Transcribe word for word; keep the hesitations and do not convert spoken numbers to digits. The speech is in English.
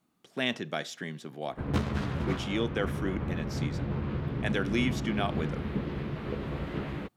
planted by streams of water, which yield their fruit in its season, and their leaves do not wither.